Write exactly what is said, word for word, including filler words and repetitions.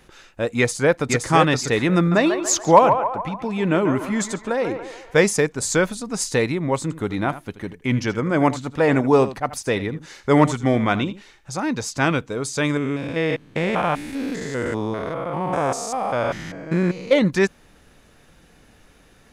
Uh, yesterday at the Tsakane Stadium, the main squad, the people you know, refused to play. They said the surface of the stadium wasn't good enough. It could injure them. They wanted to play in a World Cup stadium. They wanted more money. As I understand it, they were saying that the end